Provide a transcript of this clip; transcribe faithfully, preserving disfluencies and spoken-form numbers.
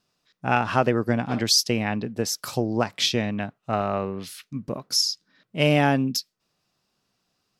uh, how they were going to understand this collection of books. And